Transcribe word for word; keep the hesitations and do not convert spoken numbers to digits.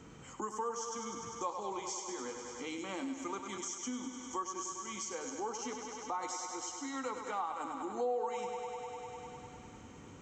refers to the Holy Spirit. Amen. Philippians two verses three says, worship by the Spirit of God and glory